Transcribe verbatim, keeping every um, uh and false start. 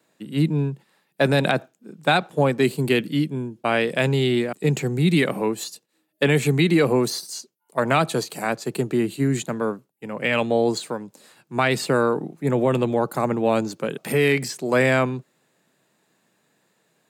be eaten. And then at that point, they can get eaten by any intermediate host. And intermediate hosts are not just cats. It can be a huge number of, you know, animals. From mice are, you know, one of the more common ones, but pigs, lamb.